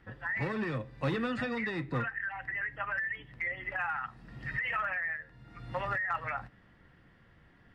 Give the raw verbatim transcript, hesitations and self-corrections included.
Julio, óyeme un segundito. La, la señorita Bernice, que ella... Sí, a ver, ¿cómo me habla?